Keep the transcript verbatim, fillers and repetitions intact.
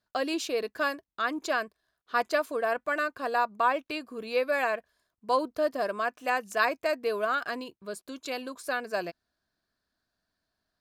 अली शेरखान आंचान हाच्या फुडारपणा खाला बाल्टी घुरये वेळार बौध्द धर्मांतल्या जायत्या देवळां आनी वस्तूंचें लुकसाण जालें.